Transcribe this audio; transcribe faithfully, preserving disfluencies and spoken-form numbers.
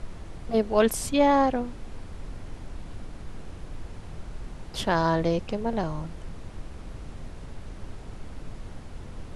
Me bolsearon. Chale, qué mala onda.